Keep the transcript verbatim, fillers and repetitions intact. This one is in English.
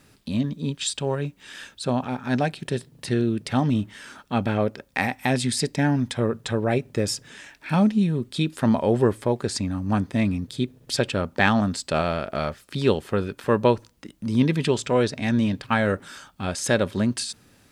in each story. So I, I'd like you to, to tell me about, a, as you sit down to to write this, how do you keep from over-focusing on one thing and keep such a balanced uh, uh, feel for the, for both the individual stories and the entire uh, set of linked?